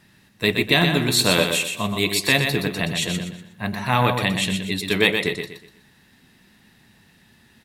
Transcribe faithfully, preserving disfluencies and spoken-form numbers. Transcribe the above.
They began the research on the extent of attention and how attention is directed.